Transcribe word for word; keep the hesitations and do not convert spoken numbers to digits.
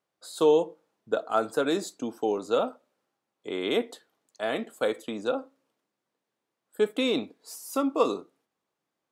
So the answer is two fours are eight and five threes are fifteen. Simple.